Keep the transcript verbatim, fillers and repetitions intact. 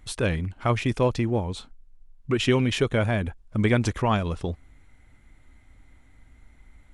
Stane how she thought he was, but she only shook her head and began to cry a little.